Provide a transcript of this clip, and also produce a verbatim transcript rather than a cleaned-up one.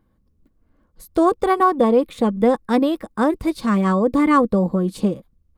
સ્તોત્રનો દરેક શબ્દ અનેક અર્થછાયાઓ ધરાવતો હોય છે.